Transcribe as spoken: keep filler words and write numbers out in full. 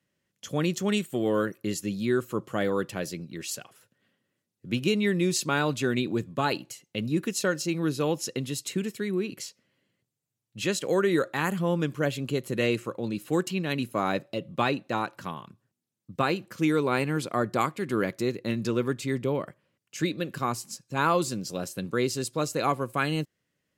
twenty twenty-four is the year for prioritizing yourself. Begin your new smile journey with Byte, and you could start seeing results in just two to three weeks. Just order your at-home impression kit today for only fourteen ninety-five at byte dot com. Byte clear aligners are doctor-directed and delivered to your door. Treatment costs thousands less than braces, plus they offer finance.